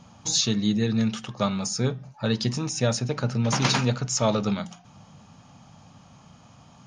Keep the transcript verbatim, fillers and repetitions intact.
Rusya liderinin tutuklanması, hareketin siyasete katılması için yakıt sağladı mı?